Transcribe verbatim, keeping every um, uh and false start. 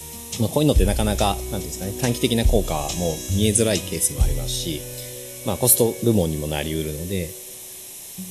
まあ、こういうのってなかなか、なんていうんですかね、短期的な効果も見えづらいケースもありますし、まあ、コスト部門にもなり得るので、